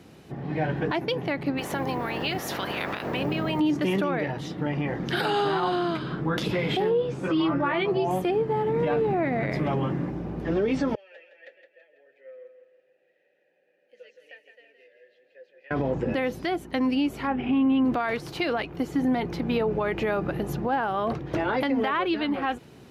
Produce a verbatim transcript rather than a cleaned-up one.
We gotta put. I think there could be something more useful here, but maybe we need the storage. Desk right here. Now, workstation. Casey, why didn't you say that earlier? Yeah, that's what I want. And the reason why I have all this. There's this, and these have hanging bars too. Like this is meant to be a wardrobe as well, and, I and that even has.